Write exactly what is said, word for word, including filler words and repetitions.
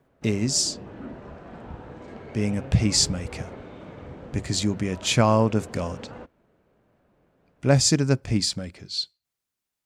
is being a peacemaker, because you'll be a child of God. Blessed are the peacemakers,